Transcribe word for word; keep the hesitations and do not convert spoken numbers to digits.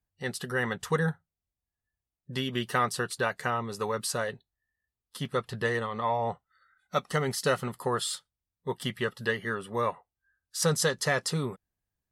Instagram and Twitter. d b concerts dot com is the website. Keep up to date on all upcoming stuff, and of course, we'll keep you up to date here as well. Sunset Tattoo.